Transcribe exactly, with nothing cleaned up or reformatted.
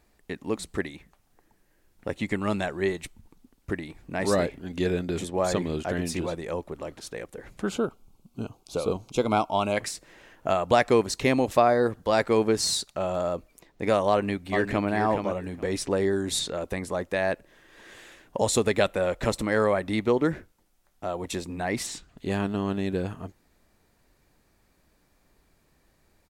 it looks pretty, like you can run that ridge pretty nicely. Right, and get into which is why some of those drainages. I can see why the elk would like to stay up there. For sure. Yeah. So, so. check them out, onX. Uh, Black Ovis Camo Fire, Black Ovis, uh, they got a lot of new gear coming out, a lot of new base layers, uh, things like that. Also, they got the custom Arrow I D builder, uh, which is nice. Yeah, I know. I need a. I'm